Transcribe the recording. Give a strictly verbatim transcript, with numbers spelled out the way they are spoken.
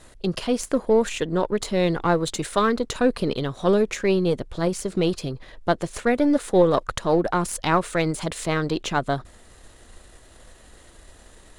In case the horse should not return, I was to find a token in a hollow tree near the place of meeting, but the thread in the forelock told us our friends had found each other.